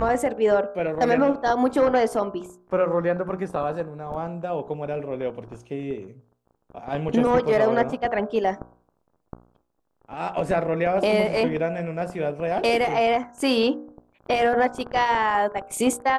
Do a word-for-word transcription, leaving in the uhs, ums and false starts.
de servidor. Pero También roleando, me gustaba mucho uno de zombies. pero roleando porque estabas en una banda o cómo era el roleo, porque es que hay muchos No, yo tipos era una ahora. chica tranquila. Ah, o sea, roleabas como si Eh, eh, estuvieran en una ciudad real, ¿o Era, qué? era, sí, era una chica taxista